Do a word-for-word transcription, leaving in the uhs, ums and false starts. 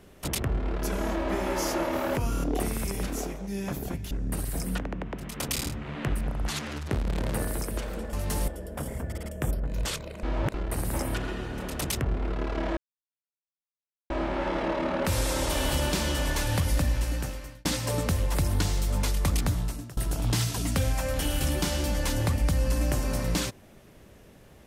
Don't be so fucking insignificant.